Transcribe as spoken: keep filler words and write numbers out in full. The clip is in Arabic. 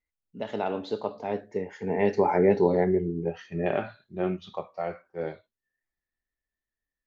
داخل على موسيقى بتاعت خناقات وحاجات، وهيعمل خناقة اللي هي الموسيقى بتاعت